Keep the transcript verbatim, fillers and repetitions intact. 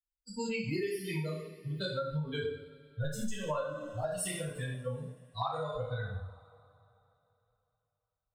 పూరి వీరేశలింగం మృత గ్రంథములు రచించిన వారు రాజశేఖర చరిత్రము ఆరవ ప్రకరణం.